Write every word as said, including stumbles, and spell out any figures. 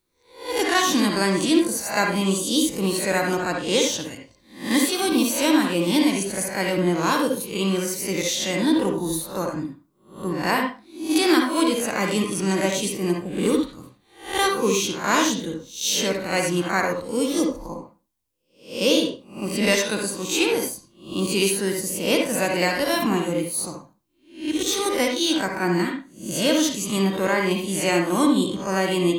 Крашеная блондинка с вставными сиськами все равно подвешивает. Но сегодня вся моя ненависть раскаленной лавы устремилась в совершенно другую сторону. Туда, где находится один из многочисленных ублюдков, трахающий каждую, черт возьми, короткую юбку. «Эй, у тебя что-то случилось?» – интересуется Света, заглядывая в мое лицо. И почему такие, как она, девушки с ненатуральной физиономией и половиной